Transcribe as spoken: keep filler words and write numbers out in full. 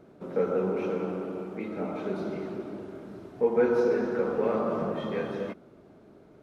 Tadeuszem witam wszystkich obecnych kapłanów świeckich.